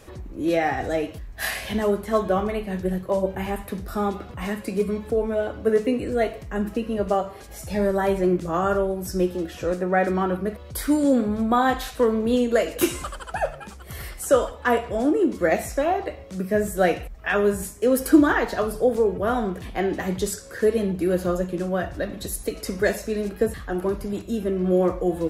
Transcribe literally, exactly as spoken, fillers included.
yeah, like, and I would tell Dominic, I'd be like, oh, I have to pump, I have to give him formula. But the thing is, like, I'm thinking about sterilizing bottles, making sure the right amount of milk. Too much for me, like. So I only breastfed because, like, I was, it was too much. I was overwhelmed and I just couldn't do it. So I was like, you know what? Let me just stick to breastfeeding because I'm going to be even more overwhelmed.